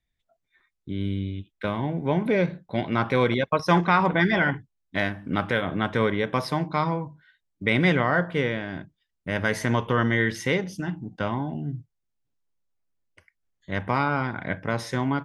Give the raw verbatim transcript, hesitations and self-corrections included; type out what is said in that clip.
E, então, vamos ver. Com- Na teoria, pode ser um carro bem melhor. É, na, te, na teoria, pode ser um carro bem melhor, porque é, vai ser motor Mercedes, né? Então, é para é para ser uma